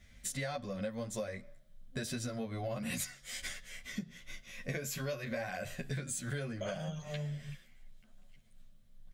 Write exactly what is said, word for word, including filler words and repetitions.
it's Diablo, and everyone's like, this isn't what we wanted. It was really bad. It was really bad. Um...